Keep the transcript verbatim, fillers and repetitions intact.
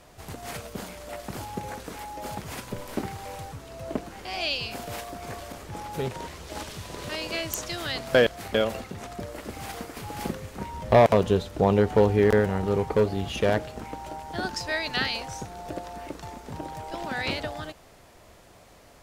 Hey. Hey. How you guys doing? Hey. Yo. Oh, just wonderful here in our little cozy shack. It looks very nice. Don't worry, I don't want to